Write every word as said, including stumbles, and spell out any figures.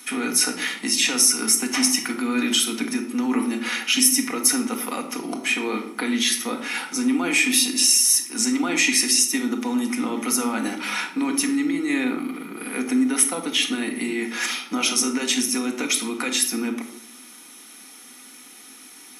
И сейчас статистика говорит, что это где-то на уровне шесть процентов от общего количества занимающихся, занимающихся в системе дополнительного образования. Но, тем не менее, это недостаточно, и наша задача сделать так, чтобы качественные